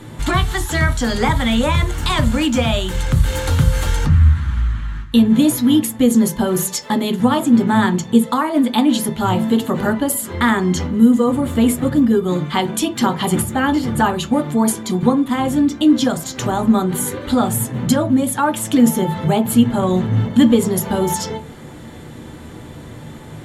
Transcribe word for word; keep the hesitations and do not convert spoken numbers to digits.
Breakfast served till eleven a m every day. In this week's Business Post, amid rising demand, is Ireland's energy supply fit for purpose? And move over Facebook and Google, how TikTok has expanded its Irish workforce to one thousand in just twelve months. Plus, don't miss our exclusive Red Sea poll. The Business Post.